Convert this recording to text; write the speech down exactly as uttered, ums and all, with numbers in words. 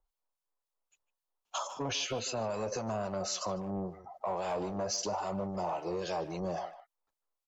خوش به سعادت مهناز خانوم. آقا علی مثل همون مردای قدیمه.